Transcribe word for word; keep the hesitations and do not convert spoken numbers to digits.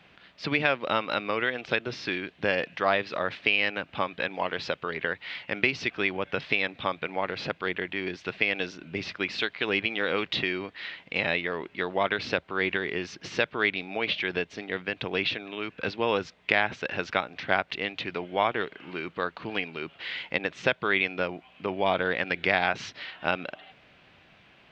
So we have um, a motor inside the suit that drives our fan, pump, and water separator. And basically what the fan, pump, and water separator do is the fan is basically circulating your O two, and your, your water separator is separating moisture that's in your ventilation loop, as well as gas that has gotten trapped into the water loop or cooling loop. And it's separating the, the water and the gas um,